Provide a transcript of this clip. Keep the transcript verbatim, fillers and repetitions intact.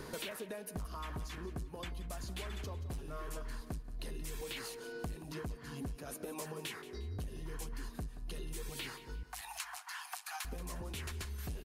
The president Muhammad, she look monkey, but she want chop banana. Kill your body, bend your body, make her spend my money. Kill your body, kill your body, bend your body, make her spend my money.